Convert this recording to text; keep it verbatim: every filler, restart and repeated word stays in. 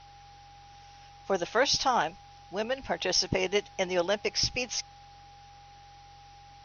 For the first time, women participated in the Olympic speed skating.